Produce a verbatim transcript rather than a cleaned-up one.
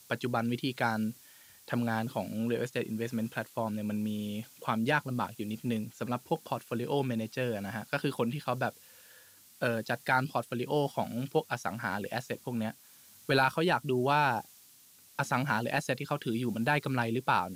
ปัจจุบันวิธีการทำงานของ Real Estate Investment Platform เนี่ยมันมีความยากลำบากอยู่นิดนึงสำหรับพวก Portfolio Manager นะฮะก็คือคนที่เขาแบบเอ่อจัดการ Portfolio ของพวกอสังหาหรือ Asset พวกเนี้ยเวลาเขาอยากดูว่าอสังหาหรือ Asset ที่เขาถืออยู่มันได้กำไรหรือเปล่า